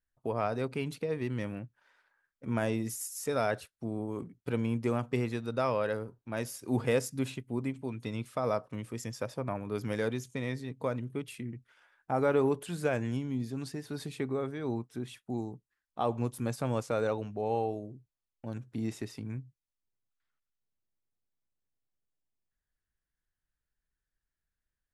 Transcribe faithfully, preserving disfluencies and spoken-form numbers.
Porrada é o que a gente quer ver mesmo. Mas, sei lá, tipo, pra mim deu uma perdida da hora. Mas o resto do Shippuden, pô, não tem nem o que falar. Pra mim foi sensacional. Uma das melhores experiências com anime que eu tive. Agora, outros animes, eu não sei se você chegou a ver outros, tipo, alguns outros mais famosos, sei lá, Dragon Ball, One Piece, assim.